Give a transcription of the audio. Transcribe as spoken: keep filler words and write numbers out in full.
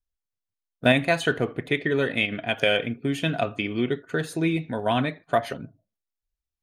Lancaster took particular aim at the inclusion of the ludicrously moronic Prussian.